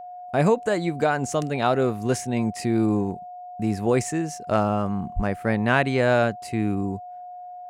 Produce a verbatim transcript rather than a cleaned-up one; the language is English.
I hope that you've gotten something out of listening to these voices. Um, my friend Nadia, to